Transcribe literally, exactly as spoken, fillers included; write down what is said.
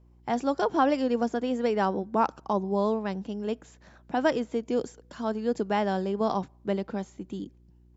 As local public universities make their mark on world ranking leagues private institutes continue to bear the label of mediocrity